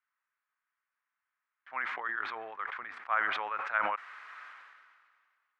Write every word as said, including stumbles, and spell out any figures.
twenty-four years old or twenty-five years old at the time.